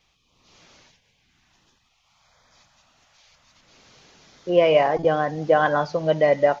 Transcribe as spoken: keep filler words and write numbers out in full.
Iya ya, jangan jangan langsung ngedadak